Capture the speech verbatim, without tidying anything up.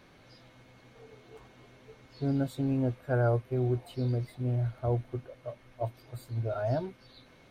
You know, singing at karaoke with you makes me how good of a singer I am.